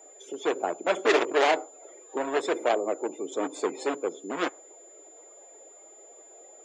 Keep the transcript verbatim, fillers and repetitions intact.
sociedade. Mas, por outro lado, quando você fala na construção de seiscentas mil,